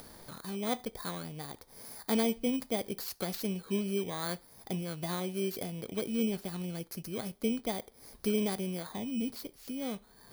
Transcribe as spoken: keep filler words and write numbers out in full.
I love the power in that. And I think that expressing who you are and your values and what you and your family like to do, I think that doing that in your home makes it feel